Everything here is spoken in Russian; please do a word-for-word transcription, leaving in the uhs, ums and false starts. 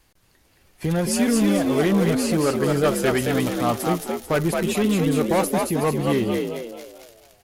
Финансирование временных сил Организации Объединенных Наций по обеспечению безопасности в Абьее.